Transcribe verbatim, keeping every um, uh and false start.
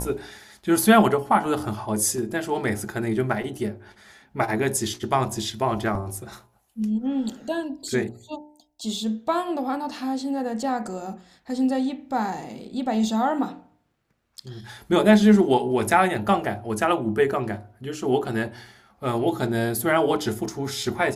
次，就是虽然我这话说的很豪气，但是我每次可能也就买一点，买个几十磅、几十磅这样子。嗯，但几对，就几十磅的话，按照它现在的价格，它现在一百一百一十二嘛。没有，但是就是我我加了一点杠杆，我加了五倍杠杆，就是我可能，呃，我可能虽然我只付出十块